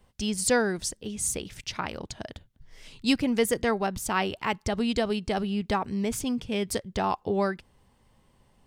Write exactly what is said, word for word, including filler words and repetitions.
deserves a safe childhood. You can visit their website at w w w dot missing kids dot org.